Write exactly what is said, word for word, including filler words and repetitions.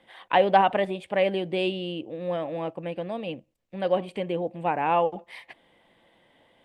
Aí eu dava presente pra ele, eu dei uma, uma, como é que é o nome? Um negócio de estender roupa, um varal.